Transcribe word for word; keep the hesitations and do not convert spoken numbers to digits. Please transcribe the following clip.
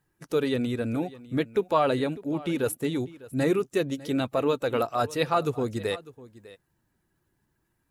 ತೊರೆಯ ನೀರನ್ನು ಮೆಟ್ಟುಪಾಳಯಂ ಊಟಿ ರಸ್ತೆಯು ನೈಋತ್ಯ ದಿಕ್ಕಿನ ಪರ್ವತಗಳ ಆಚೆ ಹಾದು ಹೋಗಿದೆ.